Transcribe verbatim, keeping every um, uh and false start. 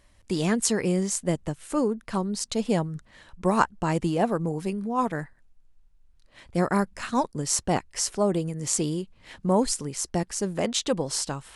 The answer is that the food comes to him, brought by the ever-moving water. There are countless specks floating in the sea, mostly specks of vegetable stuff.